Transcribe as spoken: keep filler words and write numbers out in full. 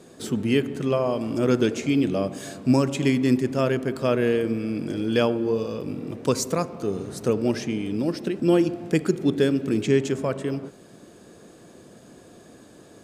Subiect la rădăcini, la mărcile identitare pe care le-au păstrat strămoșii noștri. Noi, pe cât putem, prin ceea ce facem,